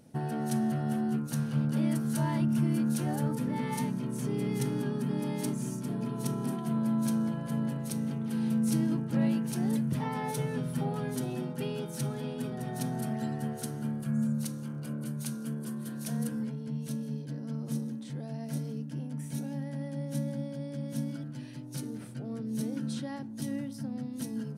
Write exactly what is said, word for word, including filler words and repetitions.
If I could go back to the start, to break the pattern forming between us, a needle dragging thread to form the chapters only